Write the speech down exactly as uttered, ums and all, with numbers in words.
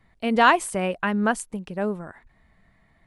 And I say I must think it over.